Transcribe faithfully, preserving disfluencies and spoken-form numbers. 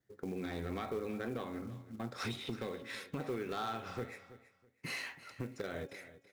Có một ngày mà má tôi không đánh đòn nữa, má tôi rồi má tôi la rồi. Trời.